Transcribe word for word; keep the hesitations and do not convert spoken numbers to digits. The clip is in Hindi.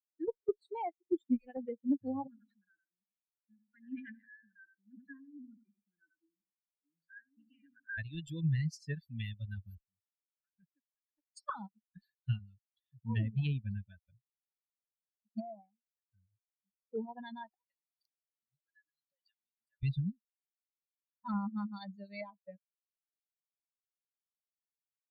मतलब कुछ में ऐसा कुछ नहीं, मतलब जैसे मैं पोहा बना जो मैं सिर्फ मैं बना पाता हूँ। अच्छा हाँ, मैं भी यही बना पाता हूँ। पोहा बनाना आता है? सुनिए हाँ हाँ हाँ जवे आते हैं।